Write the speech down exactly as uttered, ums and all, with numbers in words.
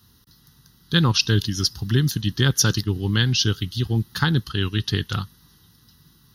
Dennoch stellt dieses Problem für die derzeitige rumänische Regierung keine Priorität dar.